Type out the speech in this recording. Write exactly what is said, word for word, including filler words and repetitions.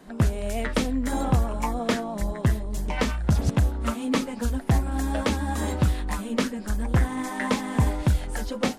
If you know, I ain't even gonna front, I ain't even gonna lie. Such a